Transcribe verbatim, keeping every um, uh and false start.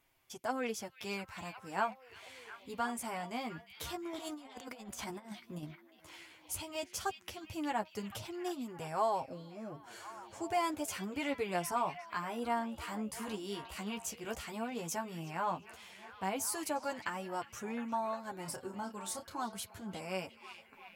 떠올리셨길 바라고요. 이번 사연은 캠린이어도 괜찮아 님. 생애 첫 캠핑을 앞둔 캠린인데요. 오, 후배한테 장비를 빌려서 아이랑 단 둘이 당일치기로 다녀올 예정이에요. 말수 적은 아이와 불멍하면서 음악으로 소통하고 싶은데